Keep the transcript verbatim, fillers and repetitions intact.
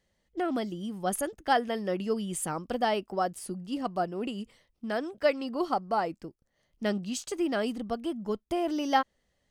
ನಮ್ಮಲ್ಲಿ ವಸಂತಕಾಲ್ದಲ್ ನಡ್ಯೋ ಈ ಸಾಂಪ್ರದಾಯಿಕವಾದ್ ಸುಗ್ಗಿ ಹಬ್ಬ ನೋಡಿ ನನ್ ಕಣ್ಣಿಗೂ ಹಬ್ಬ ಆಯ್ತು. ನಂಗಿಷ್ಟ್ ದಿನ ಇದ್ರ್ ಬಗ್ಗೆ ಗೊತ್ತೇ ಇರ್ಲಿಲ್ಲ.